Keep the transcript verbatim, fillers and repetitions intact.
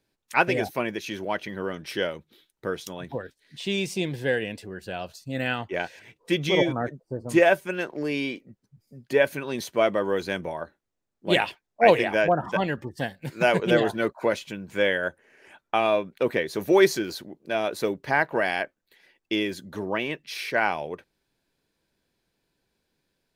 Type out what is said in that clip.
I think yeah. it's funny that she's watching her own show. Personally, of course, she seems very into herself. You know. Yeah. Did you definitely, definitely inspired by Roseanne Barr? Like, yeah. Oh yeah. One hundred percent. That there yeah. was no question there. Uh, okay, so voices. Uh, so Pack Rat is Grant Schaud.